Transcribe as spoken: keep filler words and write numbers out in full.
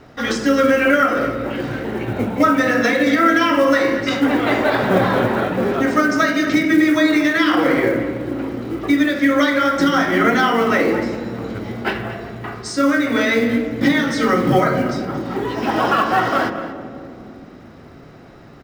You're still a minute early. One minute later, you're an hour late. Your friend's like, you're keeping me waiting an hour here. Even if you're right on time, you're an hour late. So anyway, pants are important.